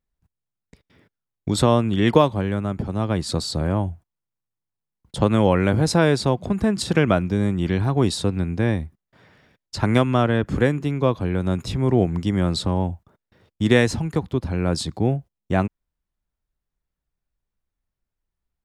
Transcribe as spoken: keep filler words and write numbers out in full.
우선 일과 관련한 변화가 있었어요. 저는 원래 회사에서 콘텐츠를 만드는 일을 하고 있었는데 작년 말에 브랜딩과 관련한 팀으로 옮기면서 일의 성격도 달라지고 양